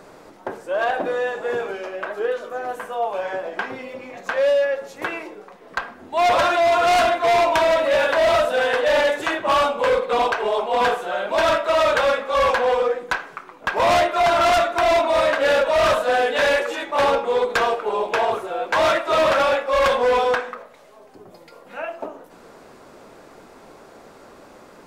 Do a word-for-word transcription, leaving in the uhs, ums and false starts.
Żeby były też wesołe ich dzieci. Mojko, moje Boże, niech Ci Pan Bóg dopomoże. Mojko, rojko mój, Mojko, rojko mój, nie Boże, niech Ci Pan Bóg dopomoże. Mojko, rojko mój.